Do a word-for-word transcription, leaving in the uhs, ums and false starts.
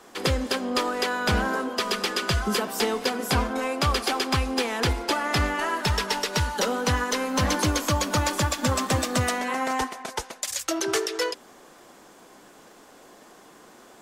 Đêm thăng ngồi ấm dập dìu cơn sóng ấy ngồi trong anh nhẹ lúc qua tựa gà để ngắm chiều xuống qua sắc hương thanh nghe.